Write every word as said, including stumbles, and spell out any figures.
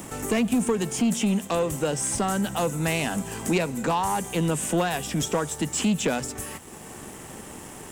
Thank you for the teaching of the Son of Man. We have God in the flesh who starts to teach us